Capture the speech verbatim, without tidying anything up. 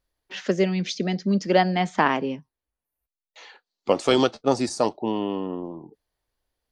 fazer um investimento muito grande nessa área? Pronto, foi uma transição com